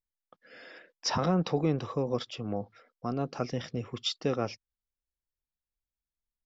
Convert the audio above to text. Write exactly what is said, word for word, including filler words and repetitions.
Цагаан тугийн дохиогоор ч юм уу манай талынхны хүчтэй галд